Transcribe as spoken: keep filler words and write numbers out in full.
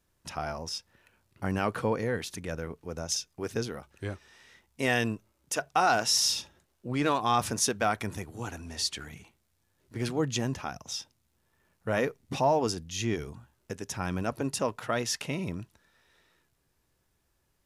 Gentiles are now co-heirs together with us, with Israel. Yeah. And to us, we don't often sit back and think, what a mystery, because we're Gentiles, right? Paul was a Jew at the time, and up until Christ came,